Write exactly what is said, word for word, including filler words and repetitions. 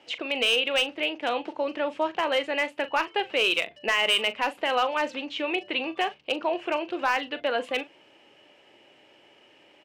O Atlético Mineiro entra em campo contra o Fortaleza nesta quarta-feira, na Arena Castelão, às vinte e uma e trinta, em confronto válido pela semifinal